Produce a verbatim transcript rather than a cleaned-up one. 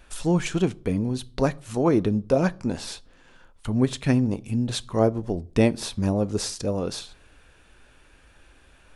Floor should have been was black void and darkness, from which came the indescribable damp smell of the cellars.